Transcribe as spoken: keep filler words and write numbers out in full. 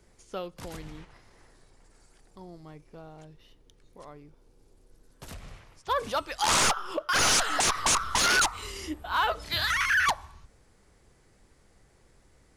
So corny. Oh my gosh. Where are you? Stop jumping! Oh! Ah! I'm